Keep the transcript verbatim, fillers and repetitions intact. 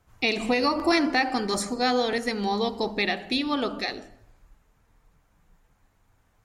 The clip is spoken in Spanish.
El juego cuenta con dos jugadores de modo cooperativo local.